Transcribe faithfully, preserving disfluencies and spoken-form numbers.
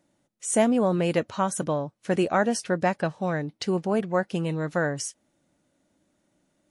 Samuel made it possible for the artist Rebecca Horn to avoid working in reverse,